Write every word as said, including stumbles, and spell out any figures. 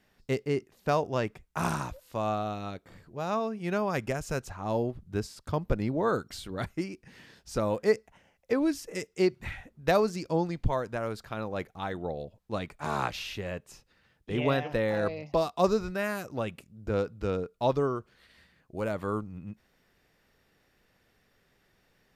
it, it felt like, ah, fuck. Well, you know, I guess that's how this company works, right? So it it was it, it that was the only part that I was kind of like eye roll, like, ah, shit. They yeah, went there, I... but other than that, like the the other whatever